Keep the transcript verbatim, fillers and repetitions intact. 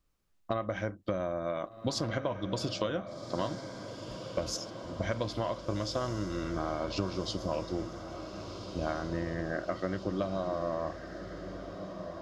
أنا باحب بُص أنا باحب عبد الباسط شوية تمام، بس باحب أسمعه أكتر مثلًا جورج وسوف على طول، يعني أغانيه كلّها